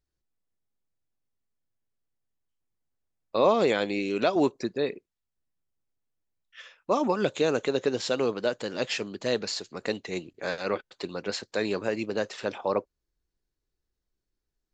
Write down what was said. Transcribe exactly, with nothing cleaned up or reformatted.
اه يعني لا، وابتدائي. اه بقول لك ايه، انا كده كده الثانوي بدات الاكشن بتاعي بس في مكان تاني، يعني رحت المدرسه التانيه بقى، دي بدات فيها الحوارات